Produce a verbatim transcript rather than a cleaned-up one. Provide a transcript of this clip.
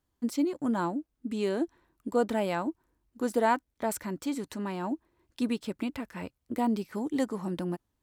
मोनसेनि उनाव, बियो ग'ध्रायाव गुजरात राजखान्थि जथुम्मायाव गिबिखेबनि थाखाय गान्धीखौ लोगो हमदोंमोन।